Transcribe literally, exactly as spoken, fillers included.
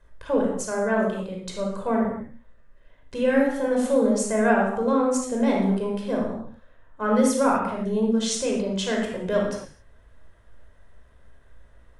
Poets are relegated to a corner. The earth and the fullness thereof belongs to the men who can kill. On this rock have the English state and church been built.